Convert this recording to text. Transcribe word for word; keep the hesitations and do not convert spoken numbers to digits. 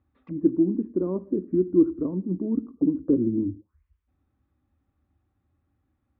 Diese Bundesstraße führt durch Brandenburg und Berlin.